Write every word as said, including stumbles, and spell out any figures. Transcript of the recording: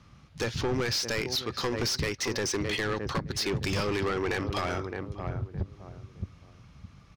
Their former estates were confiscated as imperial property of the Holy Roman Empire.